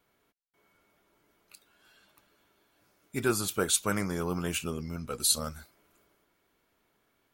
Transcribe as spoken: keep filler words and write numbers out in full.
He does this by explaining the illumination of the moon by the sun.